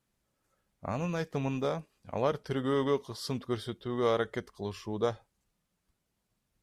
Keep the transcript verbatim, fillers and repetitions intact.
Анын айтымында, алар тергөөгө кысым көрсөтүүгө аракет кылышууда.